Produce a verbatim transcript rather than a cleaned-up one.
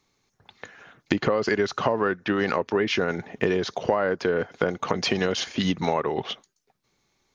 Because it is covered during operation, it is quieter than continuous feed models.